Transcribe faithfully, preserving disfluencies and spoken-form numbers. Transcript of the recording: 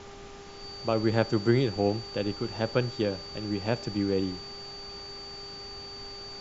But we have to bring it home that it could happen here and we have to be ready.